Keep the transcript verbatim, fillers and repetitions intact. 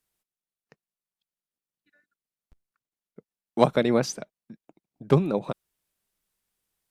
わかりました。どんなお話